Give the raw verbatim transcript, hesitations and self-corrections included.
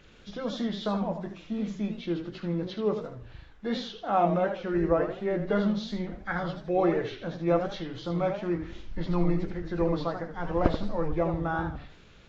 Still see some of the key features between the two of them. This uh, Mercury right here doesn't seem as boyish as the other two. So Mercury is normally depicted almost like an adolescent or a young man.